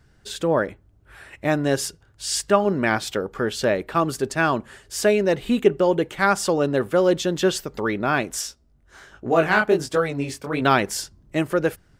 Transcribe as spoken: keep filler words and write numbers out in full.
story. And this stone master, per se, comes to town saying that he could build a castle in their village in just the three nights. What happens during these three nights, and for the